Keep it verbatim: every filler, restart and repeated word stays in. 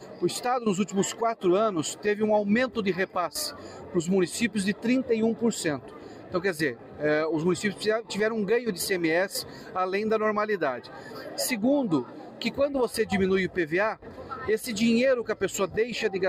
O Estado, nos últimos quatro anos, teve um aumento de repasse para os municípios de trinta e um por cento. Então, quer dizer, eh, os municípios tiveram um ganho de I C M S além da normalidade. Segundo, que quando você diminui o I P V A, esse dinheiro que a pessoa deixa de gastar